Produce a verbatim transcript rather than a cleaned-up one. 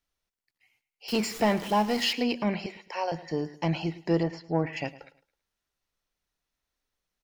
He spent lavishly on his palaces and his Buddhist worship.